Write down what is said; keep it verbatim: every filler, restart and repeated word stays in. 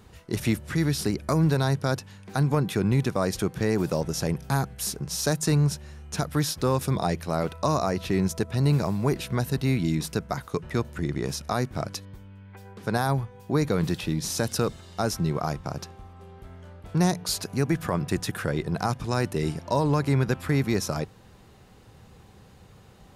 If you've previously owned an iPad and want your new device to appear with all the same apps and settings, tap Restore from iCloud or iTunes depending on which method you use to back up your previous iPad. For now, we're going to choose Setup as New iPad. Next, you'll be prompted to create an Apple I D or log in with a previous I D.